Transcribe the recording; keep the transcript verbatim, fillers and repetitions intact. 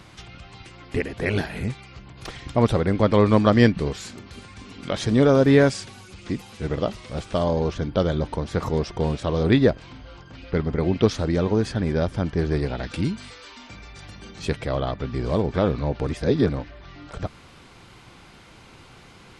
Tiene tela, ¿eh? Vamos a ver, en cuanto a los nombramientos, la señora Darias, sí, es verdad, ha estado sentada en los consejos con Salvador Illa, pero me pregunto, ¿sabía algo de sanidad antes de llegar aquí? Si es que ahora ha aprendido algo, claro, no por ella, no.